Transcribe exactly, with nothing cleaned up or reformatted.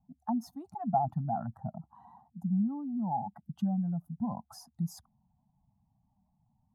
And speaking about America, the New York Journal of Books describes